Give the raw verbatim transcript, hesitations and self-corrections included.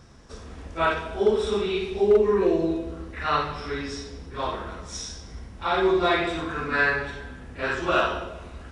but also the overall country's governance. I would like to comment as well